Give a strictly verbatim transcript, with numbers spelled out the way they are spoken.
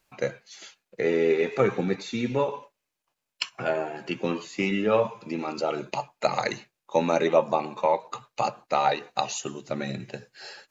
E poi come cibo eh, ti consiglio di mangiare il pad thai. Come arriva a Bangkok, pad thai assolutamente.